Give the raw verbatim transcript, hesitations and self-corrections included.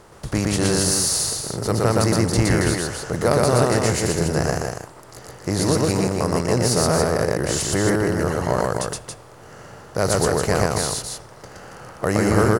speeches, sometimes even tears, but God's not interested in that. He's looking on the inside at your spirit and your heart. That's where it counts. Are you hurt?